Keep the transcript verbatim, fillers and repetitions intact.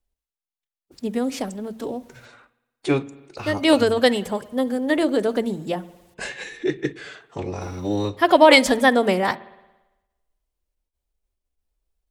你不用想那么多，就那六个都跟你同那个那六个都跟你一样。好啦，我他搞不好连称赞都没来。